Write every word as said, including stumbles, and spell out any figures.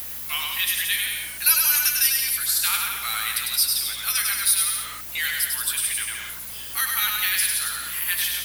I'm History Dude, and I wanted to thank you for stopping by to listen to another episode here at the Sports History Network. Our podcast is our passion